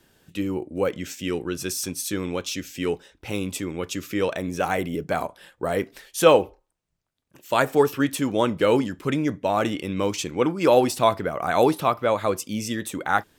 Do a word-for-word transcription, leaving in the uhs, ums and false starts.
do what you feel resistance to and what you feel pain to and what you feel anxiety about, right? So five, four, three, two, one, go. You're putting your body in motion. What do we always talk about? I always talk about how it's easier to act